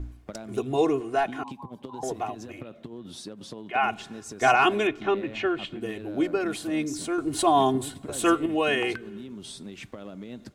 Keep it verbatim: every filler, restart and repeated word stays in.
the motive of that conversation all about me. God, God, I'm going to come to church today, but we better sing certain songs a certain way